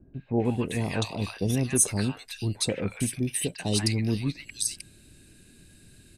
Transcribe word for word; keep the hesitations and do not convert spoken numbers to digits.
wurde er auch als Sänger bekannt und veröffentlichte eigene Musik.